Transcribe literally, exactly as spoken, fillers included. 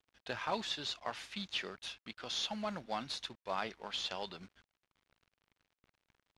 The houses are featured because someone wants to buy or sell them.